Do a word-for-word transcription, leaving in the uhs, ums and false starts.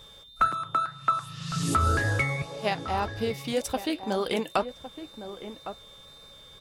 Her er P fire Trafik med en op.